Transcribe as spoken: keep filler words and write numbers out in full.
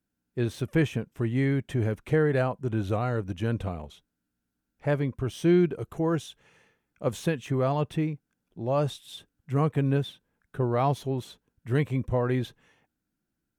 is sufficient for you to have carried out the desire of the Gentiles, having pursued a course of sensuality, lusts, drunkenness, carousals, drinking parties,